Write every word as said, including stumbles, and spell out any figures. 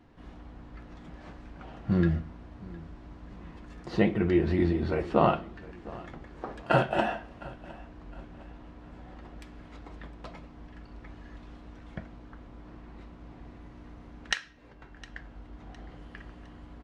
Hmm. This ain't going to be as easy as I thought. Uh,